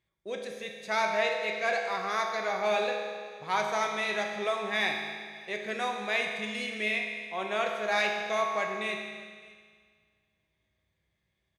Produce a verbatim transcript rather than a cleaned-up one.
उच्च शिक्षा धरि एकर अहाँक रहल भाषामे रखलहुँ हेँ, एखनहुँ मैथिलीमे ऑनर्स राखि कऽ पढ़ने